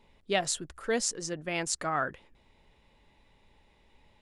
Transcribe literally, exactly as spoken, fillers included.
Yes, with Chris as advance guard.